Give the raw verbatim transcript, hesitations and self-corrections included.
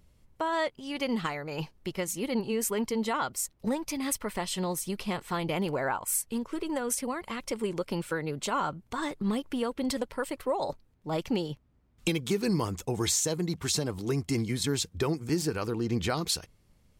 But you didn't hire me because you didn't use LinkedIn Jobs. LinkedIn has professionals you can't find anywhere else, including those who aren't actively looking for a new job, but might be open to the perfect role, like me. In a given month, over seventy percent of LinkedIn users don't visit other leading job sites.